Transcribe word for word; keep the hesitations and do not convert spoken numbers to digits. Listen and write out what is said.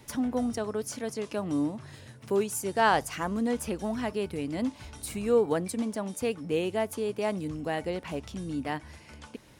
성공적으로 치러질 경우 보이스가 자문을 제공하게 되는 주요 원주민 정책 네 가지에 대한 윤곽을 밝힙니다.